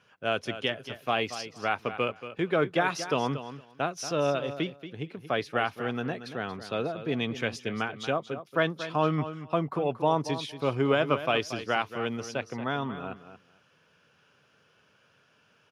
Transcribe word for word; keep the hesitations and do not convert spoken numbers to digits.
uh, to uh, get to, get to face, face Rafa. Rafa. But, but Hugo Gaston, Gaston that's, that's uh, if he he could face Rafa in the next round, so that'd be an interesting matchup. But French home home court advantage for whoever faces Rafa in the second round there.